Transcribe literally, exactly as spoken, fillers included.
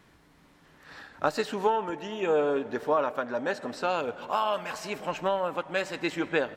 Assez souvent, on me dit, euh, des fois à la fin de la messe, comme ça, euh, « Ah, oh, merci, franchement, votre messe a été super. »